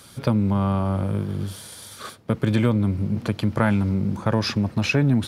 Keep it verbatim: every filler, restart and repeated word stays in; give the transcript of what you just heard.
Там, э, с определенным таким правильным, хорошим отношением